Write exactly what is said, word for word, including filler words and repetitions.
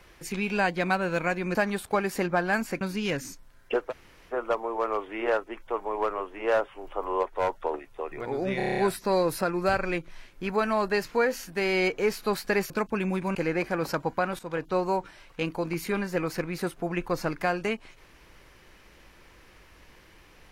Recibir la llamada de Radio Metaños, ¿cuál es el balance? Buenos días. ¿Qué tal, Zelda? Muy buenos días. Víctor, muy buenos días. Un saludo a todo tu auditorio. Un gusto saludarle. Y bueno, después de estos tres, metrópoli muy bueno que le deja a los zapopanos, sobre todo en condiciones de los servicios públicos, alcalde,